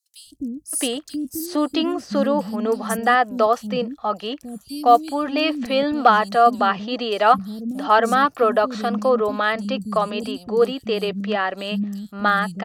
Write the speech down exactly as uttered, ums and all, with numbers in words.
तथापि, सुटिङ सुरु हुनुभन्दा दस दिनअघि कपुरले फिल्मबाट बाहिरिएर धर्मा प्रोडक्सनको रोमान्टिक कमेडी गोरी तेरे प्यार में मा